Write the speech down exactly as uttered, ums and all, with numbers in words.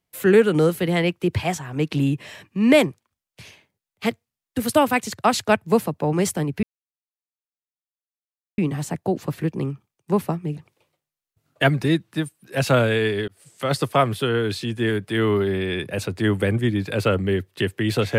flyttet noget, fordi han ikke, det passer ham ikke lige. Men han, du forstår faktisk også godt, hvorfor borgmesteren i byen har sagt god for flytningen. Hvorfor, Mikkel? Jamen det, det altså øh, først og fremmest øh, sige, det, det er jo, øh, altså det er jo vanvittigt, altså med Jeff Bezos her.